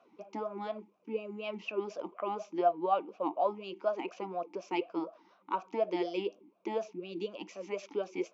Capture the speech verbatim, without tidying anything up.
determine premium rules across the board from all vehicles except motorcycle. After the latest bidding exercise closes